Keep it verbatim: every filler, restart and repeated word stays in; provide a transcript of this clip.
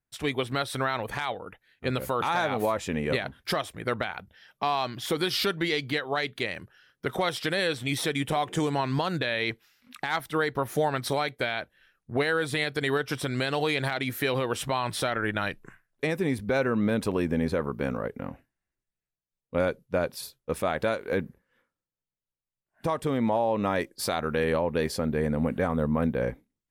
week was messing around with Howard in okay. the first I half. I haven't watched any of yeah, them. Yeah, trust me, they're bad. Um, so this should be a get-right game. The question is, and you said you talked to him on Monday, after a performance like that, where is Anthony Richardson mentally, and how do you feel he'll respond Saturday night? Anthony's better mentally than he's ever been right now. That That's a fact. I, I talked to him all night Saturday, all day Sunday, and then went down there Monday.